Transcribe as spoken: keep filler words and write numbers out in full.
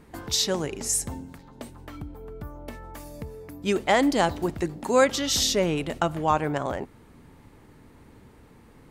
chilies. You end up with the gorgeous shade of watermelon.